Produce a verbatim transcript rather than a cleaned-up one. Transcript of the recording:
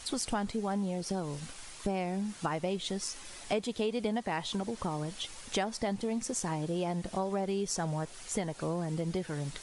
was twenty-one years old, fair, vivacious, educated in a fashionable college, just entering society and already somewhat cynical and indifferent.